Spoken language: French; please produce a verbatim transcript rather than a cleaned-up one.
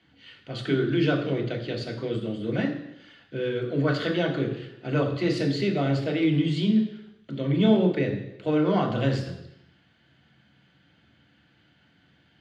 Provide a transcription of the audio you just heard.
Parce que le Japon est acquis à sa cause dans ce domaine. Euh, on voit très bien que alors T S M C va installer une usine dans l'Union européenne, probablement à Dresde.